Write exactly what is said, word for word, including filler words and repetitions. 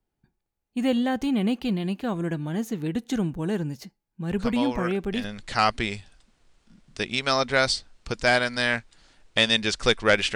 இது எல்லாத்தையும் நினைக்க நினைக்க அவளோட மனசு வெடிச்சிரும் போல இருந்துச்சு. மறுபடியும் பழையபடி copy the email address, put that in there, and then just click register